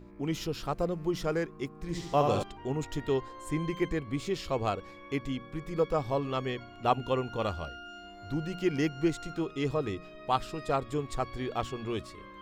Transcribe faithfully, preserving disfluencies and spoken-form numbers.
উনিশশো সাতানব্বই সালের একত্রিশ আগস্ট অনুষ্ঠিত সিন্ডিকেটের বিশেষ সভার এটি প্রীতিলতা হল নামে নামকরণ করা হয়। দুদিকে লেক বেষ্টিত এ হলে পাঁচশো চার জন ছাত্রীর আসন রয়েছে।